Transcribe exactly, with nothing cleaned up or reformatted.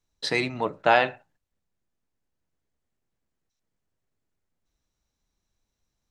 ser inmortal.